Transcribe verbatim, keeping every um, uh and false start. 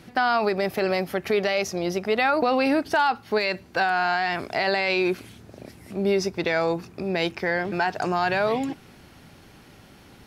Now we've been filming for three days a music video. Well, we hooked up with uh, L A music video maker Matt Amado.